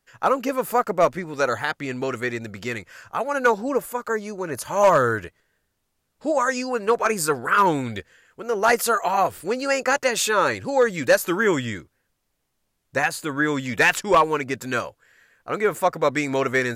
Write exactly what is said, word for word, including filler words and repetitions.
I don't give a fuck about people that are happy and motivated in the beginning. I want to know, who the fuck are you when it's hard? Who are you when nobody's around? When the lights are off? When you ain't got that shine? Who are you? That's the real you. That's the real you. That's who I want to get to know. I don't give a fuck about being motivated